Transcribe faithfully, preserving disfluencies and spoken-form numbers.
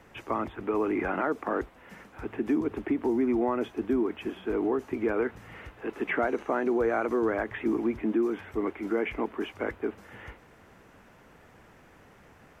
responsibility on our part uh, to do what the people really want us to do, which is uh, work together uh, to try to find a way out of Iraq, see what we can do as from a congressional perspective.